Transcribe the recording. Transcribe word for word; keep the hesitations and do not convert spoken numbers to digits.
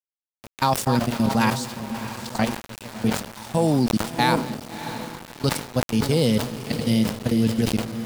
Alpha in the last match, right? Which, holy cow. Look at what they did, and then, but it was really